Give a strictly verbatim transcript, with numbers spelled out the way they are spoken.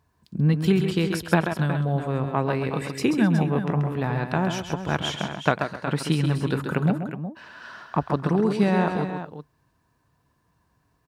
не тільки експертною мовою, але й офіційною мовою промовляє, да, що, по-перше, так, Росії не буде в Криму, а по-друге,